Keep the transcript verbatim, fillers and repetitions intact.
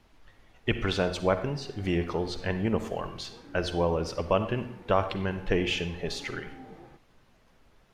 It presents weapons, vehicles, and uniforms, as well as abundant documentation history.